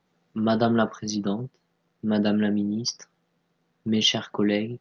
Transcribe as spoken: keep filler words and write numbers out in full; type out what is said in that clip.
Madame la présidente, madame la ministre, mes chers collègues,